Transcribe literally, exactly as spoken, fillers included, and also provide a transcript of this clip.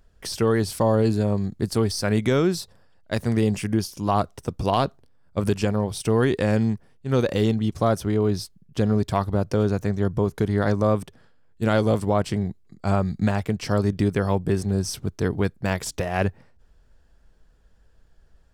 story as far as um It's Always Sunny goes. I think they introduced a lot to the plot of the general story, and you know the A and B plots. We always generally talk about those. I think they're both good here. I loved, you know, I loved watching um, Mac and Charlie do their whole business with their with Mac's dad.